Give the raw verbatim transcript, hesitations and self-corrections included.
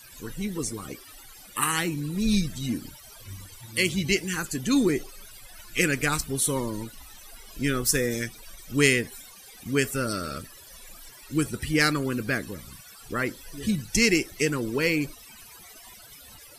where he was like, I need you. And he didn't have to do it in a gospel song, you know what I'm saying, with with uh with the piano in the background, right? Yeah. He did it in a way